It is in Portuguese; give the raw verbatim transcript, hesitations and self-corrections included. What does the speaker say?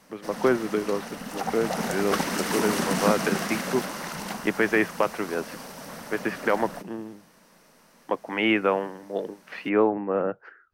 Mesma coisa, dois dados mesma coisa, três dados de mesma coisa, até cinco. E depois é isso quatro vezes. Depois tens de criar uma, um, uma comida, um, um filme,